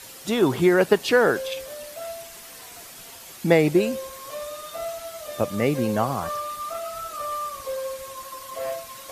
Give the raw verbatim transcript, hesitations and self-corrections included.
do here at the church. Maybe, but maybe not.